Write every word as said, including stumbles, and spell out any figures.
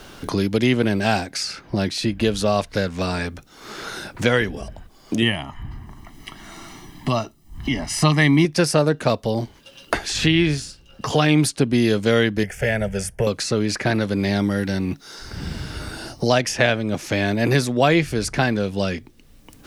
But even in X, like, she gives off that vibe very well. Yeah. But, yeah, so they meet this other couple. She claims to be a very big fan of his book, so he's kind of enamored and likes having a fan. And his wife is kind of like,